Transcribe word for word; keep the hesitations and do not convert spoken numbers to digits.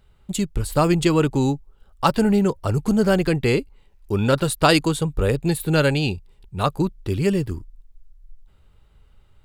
గురించి ప్రస్తావించే వరకు, అతను నేను అనుకున్నదానికంటే ఉన్నత స్థాయి కోసం ప్రయత్నిస్తున్నారని నాకు తెలియలేదు.